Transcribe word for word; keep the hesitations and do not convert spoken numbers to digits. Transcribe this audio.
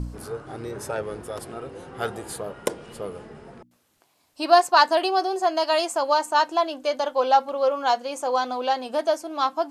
आणि साहेबांचं असणार हार्दिक स्वागत। ही बस पाथर्डीमधून संध्याकाळी सव्वा सात ला निघते तर कोल्हापूरवरून रात्री सव्वा नऊ ला निघत असून माफक